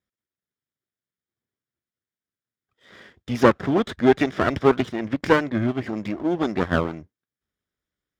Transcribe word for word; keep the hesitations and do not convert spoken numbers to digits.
Dieser Code gehört den verantwortlichen Entwicklern gehörig um die Ohren gehauen.